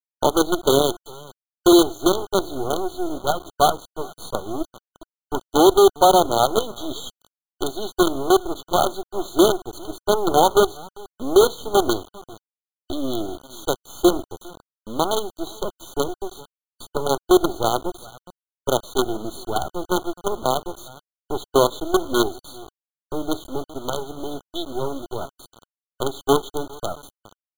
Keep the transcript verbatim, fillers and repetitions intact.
obras de crédito, trezentos e onze unidades básicas de saúde por todo o Paraná. Além disso, existem outras quase duzentas que estão em obras neste momento. E setecentas, mais de setecentas, estão autorizadas para serem iniciadas ou reformadas nos próximos meses. Um investimento de mais de meio bilhão de reais. É um esforço que a gente faz.